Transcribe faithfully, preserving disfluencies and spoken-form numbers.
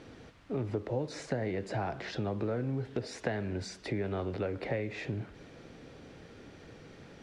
The pods stay attached and are blown with the stems to another location.